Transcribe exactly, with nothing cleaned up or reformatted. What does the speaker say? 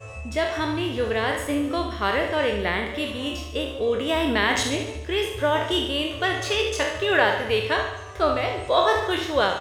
जब हमने युवराज सिंह को भारत और इंग्लैंड के बीच एक ओ डी आई मैच में क्रिस ब्रॉड की गेंद पर छह छक्के उड़ाते देखा तो मैं बहुत खुश हुआ।